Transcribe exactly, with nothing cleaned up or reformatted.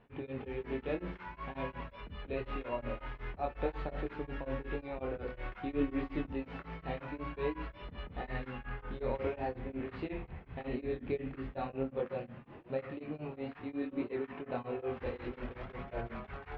to enter your details and place your order. After successfully completing your order, you will receive this thank you page, and your order has been received, and you will get this download button, by clicking which you will be able to download the